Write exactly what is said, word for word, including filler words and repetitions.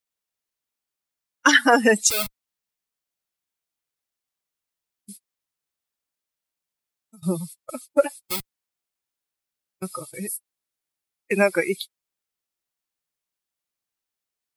Sì.なんか、え、え、なんか、いき